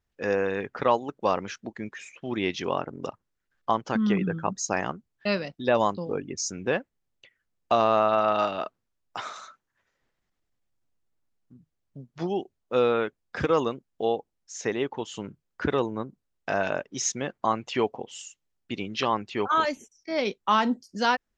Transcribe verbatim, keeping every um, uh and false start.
e, krallık varmış bugünkü Suriye civarında. Antakya'yı da Hmm, kapsayan evet, Levant doğru. bölgesinde. Aa, bu e, kralın o Seleukos'un kralının e, ismi Antiyokos. Birinci Aa, Antiyokos. şey, ant, zaten